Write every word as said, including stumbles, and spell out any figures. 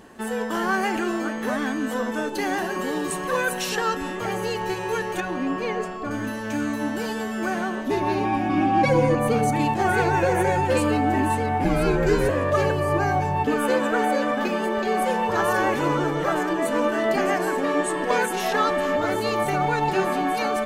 I do it Hanzo the Devil's Workshop. Anything we're doing is done doing well. Busy, busy, busy, busy, busy, busy, well, busy, busy, busy. I do it Hanzo the Devil's Workshop. Anything we're doing is